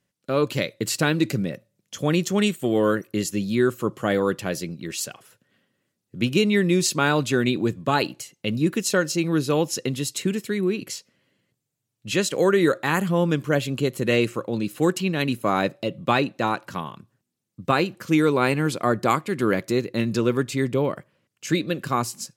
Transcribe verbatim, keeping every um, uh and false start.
Okay, it's time to commit. twenty twenty-four is the year for prioritizing yourself. Begin your new smile journey with Byte, and you could start seeing results in just two to three weeks. Just order your at-home impression kit today for only fourteen ninety-five at byte dot com. Byte clear liners are doctor-directed and delivered to your door. Treatment costs